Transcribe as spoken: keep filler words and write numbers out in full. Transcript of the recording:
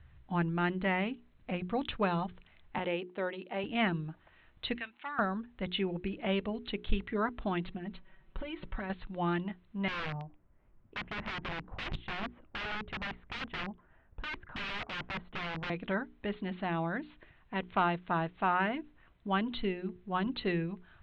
on Monday, April twelfth at eight thirty a m To confirm that you will be able to keep your appointment, please press one now. If you have any questions or need to reschedule, please call our office during regular business hours at five five five, one two one two